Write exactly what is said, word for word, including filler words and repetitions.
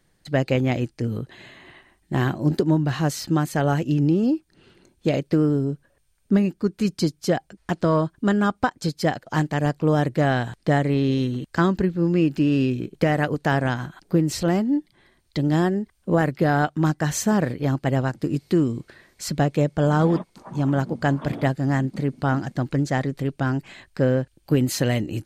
sebagainya itu. Nah, untuk membahas masalah ini, yaitu mengikuti jejak atau menapak jejak antara keluarga dari kaum pribumi di daerah utara Queensland dengan warga Makassar yang pada waktu itu sebagai pelaut yang melakukan perdagangan tripang atau pencari tripang ke Queensland itu.